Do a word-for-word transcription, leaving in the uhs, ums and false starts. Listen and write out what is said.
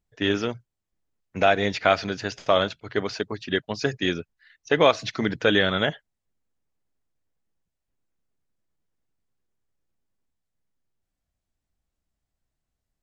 certeza daria indicação desse restaurante porque você curtiria com certeza. Você gosta de comida italiana, né?